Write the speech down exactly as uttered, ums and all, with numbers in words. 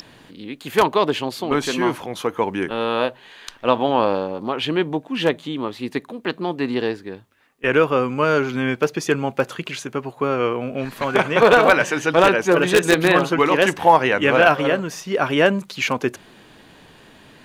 qui fait encore des chansons. Monsieur actuellement. François Corbier. Euh, alors bon, euh, moi j'aimais beaucoup Jackie, moi, parce qu'il était complètement déliré, ce gars. Et alors, euh, moi, je n'aimais pas spécialement Patrick, je sais pas pourquoi euh, on, on me fait en dernier. Voilà, c'est le seul voilà, qui reste. Voilà, obligé de l'aimer. Ou alors tu prends Ariane. Il y avait voilà. Ariane aussi, Ariane qui chantait